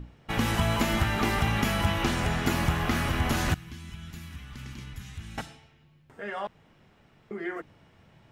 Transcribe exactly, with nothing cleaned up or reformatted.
Hey, all here with